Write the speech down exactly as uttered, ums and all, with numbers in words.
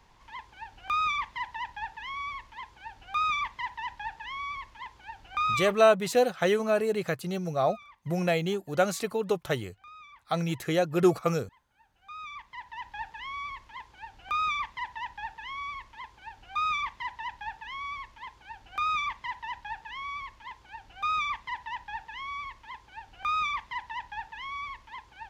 जेब्ला बिसोर हायुंआरि रैखाथिनि मुङाव बुंनायनि उदांस्रिखौ दबथायो, आंनि थैआ गोदौखाङो।